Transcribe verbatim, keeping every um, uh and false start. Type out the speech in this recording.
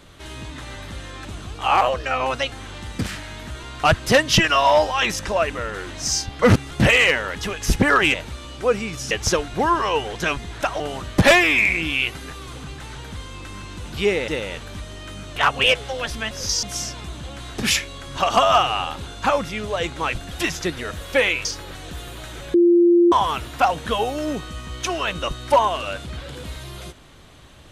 Oh no, they... Attention all ice climbers! Prepare to experience what he said. It's a world of foul pain! Yeah, dead. Got reinforcements! Haha! How do you like my fist in your face? Come on, Falco! Join the fun!